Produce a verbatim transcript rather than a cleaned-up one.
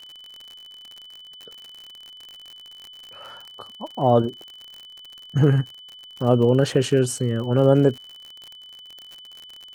Abi abi ona şaşırırsın ya. Ona ben de